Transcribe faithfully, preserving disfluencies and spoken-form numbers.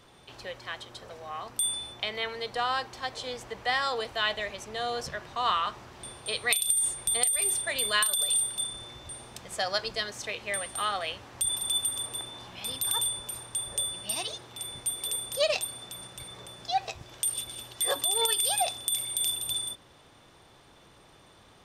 to attach it to the wall. And then when the dog touches the bell with either his nose or paw, it rings. And it rings pretty loudly. And so let me demonstrate here with Ollie. You ready, pup? You ready? Get it! Get it! Good boy, get it!